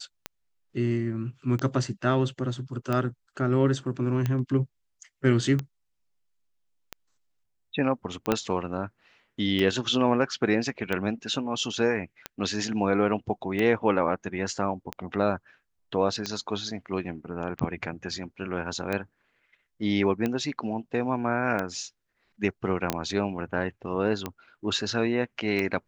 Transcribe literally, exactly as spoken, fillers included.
eh, muy capacitados para soportar calores, por poner un ejemplo. Pero sí, Sí, no, por supuesto, ¿verdad? Y eso fue una mala experiencia que realmente eso no sucede. No sé si el modelo era un poco viejo, la batería estaba un poco inflada. Todas esas cosas influyen, ¿verdad? El fabricante siempre lo deja saber. Y volviendo así como un tema más de programación, ¿verdad? Y todo eso. ¿Usted sabía que la